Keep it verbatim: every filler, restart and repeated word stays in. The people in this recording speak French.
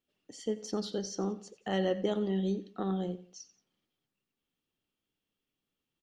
sept cent soixante à La Bernerie, Henrette